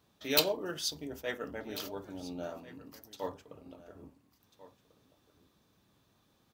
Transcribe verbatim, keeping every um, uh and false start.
So yeah, what were some of your favourite memories of working in um, Torchwood and Doctor Who?